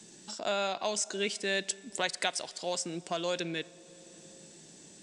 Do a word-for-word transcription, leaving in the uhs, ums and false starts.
äh, ausgerichtet. Vielleicht gab es auch draußen ein paar Leute mit